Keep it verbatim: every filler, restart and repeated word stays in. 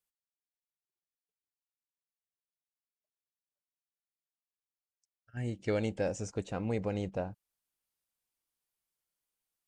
Ay, qué bonita, se escucha muy bonita.